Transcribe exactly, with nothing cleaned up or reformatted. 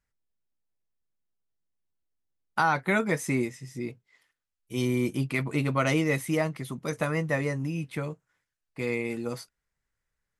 Ah, creo que sí, sí, sí. Y, y que, y que por ahí decían que supuestamente habían dicho que los